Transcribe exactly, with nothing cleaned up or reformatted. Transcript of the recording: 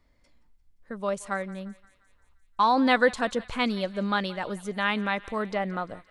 her voice hardening. "I'll never touch a penny of the money that was denied my poor dead mother.